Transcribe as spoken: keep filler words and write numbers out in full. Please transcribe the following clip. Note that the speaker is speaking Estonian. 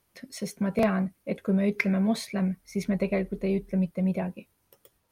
sest ma tean, et kui me ütleme moslem, siis me tegelikult ei ütle mitte midagi.